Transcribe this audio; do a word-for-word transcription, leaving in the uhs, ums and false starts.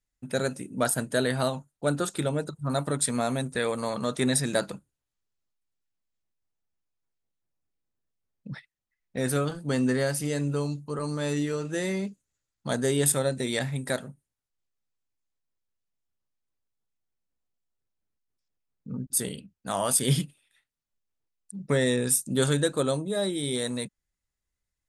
Bastante reti- bastante alejado. ¿Cuántos kilómetros son aproximadamente o no, no tienes el dato? Eso vendría siendo un promedio de más de diez horas de viaje en carro. Mm, sí, no, sí. Pues yo soy de Colombia y en